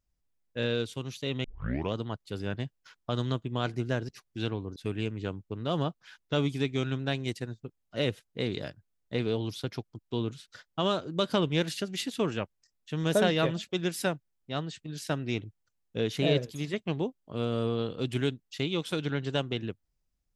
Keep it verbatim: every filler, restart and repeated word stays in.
Ee, sonuçta emek adım atacağız yani. Hanımla bir Maldivler de çok güzel olurdu. Söyleyemeyeceğim bu konuda ama tabii ki de gönlümden geçen ev, ev yani. Ev olursa çok mutlu oluruz. Ama bakalım yarışacağız. Bir şey soracağım. Şimdi mesela Tabii ki. yanlış bilirsem, yanlış bilirsem diyelim. Ee, şeyi Evet. etkileyecek mi bu? Ee, ödülün şeyi yoksa ödül önceden belli mi?